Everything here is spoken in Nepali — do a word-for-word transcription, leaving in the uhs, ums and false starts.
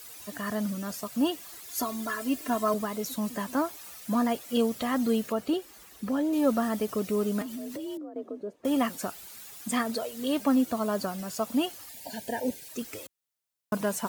कारण हुन सक्ने सम्भावित प्रभावबारे सोच्दा त मलाई एउटा दुईपट्टि बलियो बाँधेको डोरीमा हिँड्दै गरेको जस्तै लाग्छ, जहाँ जहिले पनि तल झर्न सक्ने खतरा उत्तिकै पर्दछ।